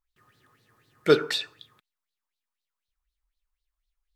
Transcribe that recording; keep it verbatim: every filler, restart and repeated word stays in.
Put